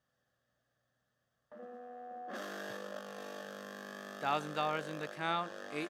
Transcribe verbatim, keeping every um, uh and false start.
Thousand dollars in the account, eight